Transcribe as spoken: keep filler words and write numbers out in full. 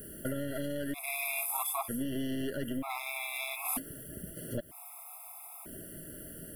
على آله وصحبه أجمعين.